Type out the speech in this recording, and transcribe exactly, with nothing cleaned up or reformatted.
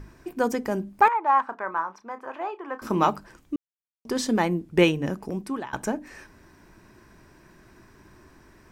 dat ik een paar dagen per maand met redelijk gemak tussen mijn benen kon toelaten.